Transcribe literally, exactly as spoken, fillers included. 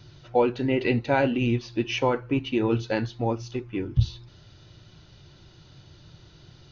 Alternate entire leaves with short petioles and small stipules.